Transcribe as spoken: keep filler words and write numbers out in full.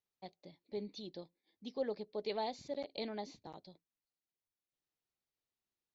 Riflette, pentito, di quello che poteva essere e non è stato.